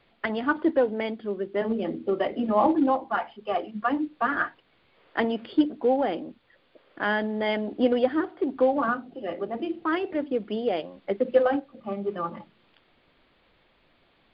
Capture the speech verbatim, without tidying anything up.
And you have to build mental resilience so that, you know, all the knockbacks you get, you bounce back and you keep going. And, um, you know, you have to go after it with every fibre of your being as if your life depended on it.